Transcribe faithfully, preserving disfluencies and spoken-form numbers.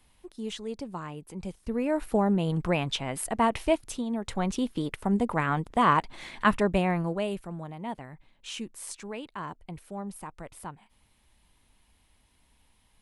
Usually divides into three or four main branches about fifteen or twenty feet from the ground that, after bearing away from one another, shoot straight up and form separate summits.